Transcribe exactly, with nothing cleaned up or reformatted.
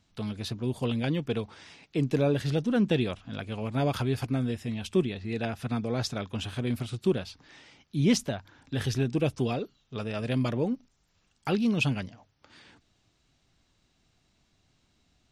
en el que se produjo el engaño, pero entre la legislatura anterior, en la que gobernaba Javier Fernández en Asturias y era Fernando Lastra el consejero de Infraestructuras, y esta legislatura actual, la de Adrián Barbón, alguien nos ha engañado.